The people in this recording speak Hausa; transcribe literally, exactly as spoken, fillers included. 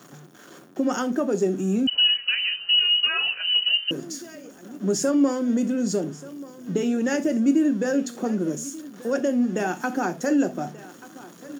kuma an kafa jam'iyyun musamman Middle Zone da United Middle Belt Congress waɗanda aka tallafa.